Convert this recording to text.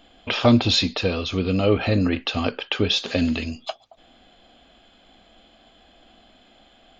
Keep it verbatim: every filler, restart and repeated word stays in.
Fantasy tales with an O. Henry type twist ending.